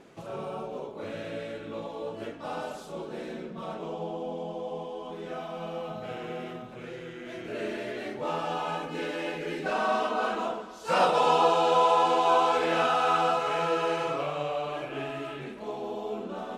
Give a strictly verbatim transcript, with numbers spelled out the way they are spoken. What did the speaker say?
Todo quello del passo del Maloia, mentre, mentre le guardie gridavano Savoia, per la ricolla